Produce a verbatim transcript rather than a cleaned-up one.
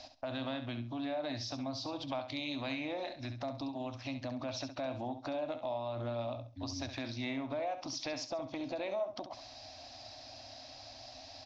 अरे भाई बिल्कुल यार, इस सब मत सोच। बाकी वही है, जितना तू ओवर थिंक कम कर सकता है वो कर, और अ, उससे फिर ये होगा यार, तू स्ट्रेस कम फील करेगा और तू